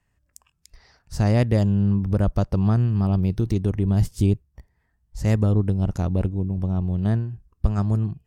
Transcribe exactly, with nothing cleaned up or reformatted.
Saya dan beberapa teman malam itu tidur di masjid. Saya baru dengar kabar Gunung Pengamunan, pengamun